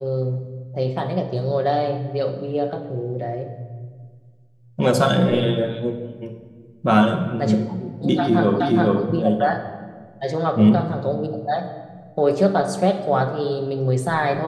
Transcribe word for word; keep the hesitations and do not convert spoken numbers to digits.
Ừ, thấy phản hết cả tiếng ngồi đây, rượu bia các thứ đấy. Nhưng mà sao lại bà lại Nói chung là cũng bị căng thẳng, kiểu căng bị thẳng kiểu công việc ấy nhỉ? đấy. Nói chung là ừ. cũng căng thẳng công việc đấy. Hồi trước là stress quá thì mình mới xài